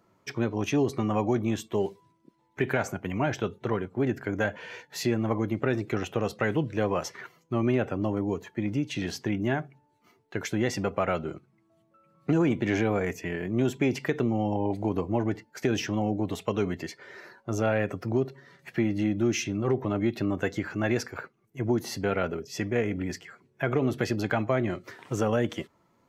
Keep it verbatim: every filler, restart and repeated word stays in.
У меня получилось на новогодний стол. Прекрасно понимаю, что этот ролик выйдет, когда все новогодние праздники уже сто раз пройдут для вас. Но у меня-то Новый год впереди, через три дня, так что я себя порадую. Но вы не переживайте, не успеете к этому году, может быть, к следующему Новому году сподобитесь. За этот год впереди идущий руку набьете на таких нарезках и будете себя радовать, себя и близких. Огромное спасибо за компанию, за лайки.